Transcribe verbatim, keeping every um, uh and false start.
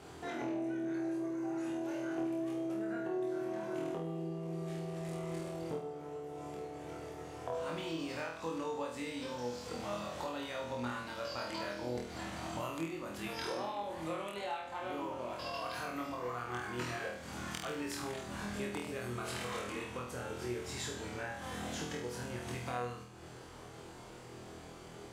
हामी रातको नौ बजे यो कलैया उपमहानगरपालिकाको भलबिरी भन्छ यो गडौली अठार अठार नम्बर वडामा हामी यहाँ अहिले छौँ। यो देखिरहनु भएको छ तपाईँहरूले बच्चाहरू चाहिँ यो चिसो भुइँमा सुतेको छन्। यहाँ नेपाल